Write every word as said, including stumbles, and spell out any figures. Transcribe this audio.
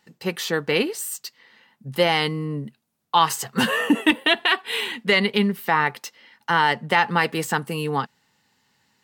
picture-based, then awesome. Then, in fact, uh, that might be something you want.